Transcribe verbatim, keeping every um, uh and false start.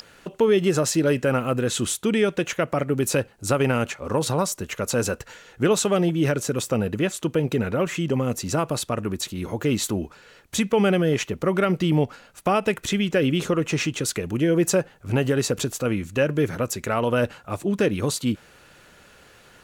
Odpovědi zasílejte na adresu studio tečka pardubice zavináč rozhlas tečka cé zet. Vylosovaný výherce dostane dvě vstupenky na další domácí zápas pardubických hokejistů. Připomeneme ještě program týmu. V pátek přivítají Východočeši České Budějovice, v neděli se představí v derby v Hradci Králové a v úterý hostí